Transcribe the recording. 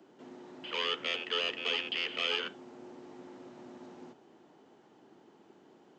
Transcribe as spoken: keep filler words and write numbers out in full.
four hundred ninety-five.